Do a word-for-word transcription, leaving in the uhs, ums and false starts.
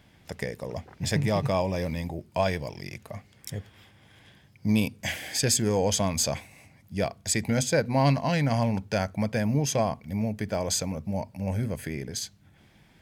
keikalla, niin sekin alkaa olla jo niin kuin aivan liikaa. Jep. Niin se syö osansa. Ja sitten myös se, että mä oon aina halunnut tehdä, kun mä teen musaa, niin mun pitää olla semmoinen, että mulla, mulla on hyvä fiilis.